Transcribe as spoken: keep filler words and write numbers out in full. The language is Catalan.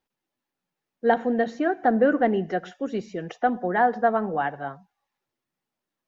La Fundació també organitza exposicions temporals d'avantguarda.